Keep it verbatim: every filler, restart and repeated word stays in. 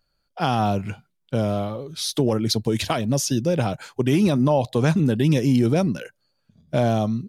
är Uh, står liksom på Ukrainas sida i det här. Och det är inga NATO-vänner, det är inga E U-vänner. Um,